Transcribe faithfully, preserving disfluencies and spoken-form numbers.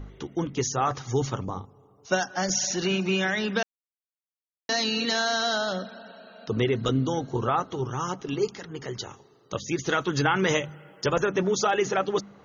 तो उनके साथ वो फरमा, फ़अस्रि बिइबादी, तो मेरे बंदों को रातों रात लेकर निकल जाओ। तफसीर सिरातुल जिनान में है, जब हजरत मूसा अलैहिस्सलातु